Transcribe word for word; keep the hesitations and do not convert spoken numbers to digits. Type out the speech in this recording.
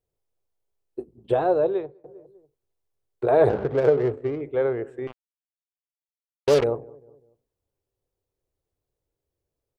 Ya, dale. Claro, claro que sí, claro que sí. Bueno.